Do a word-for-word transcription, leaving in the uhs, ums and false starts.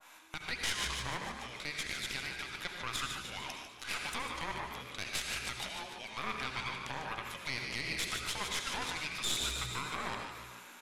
The big gas normal voltage is getting to the compressor coil, and without power voltage, the coil will not have enough power to fully engage the clutch, causing it to slip and burn out.